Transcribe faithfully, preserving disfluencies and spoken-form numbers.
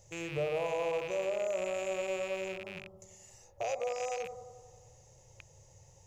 برادر. اول